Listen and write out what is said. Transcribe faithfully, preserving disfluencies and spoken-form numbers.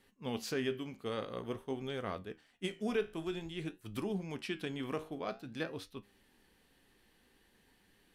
Ну, це є думка Верховної Ради. І уряд повинен їх в другому читанні врахувати для остаточного.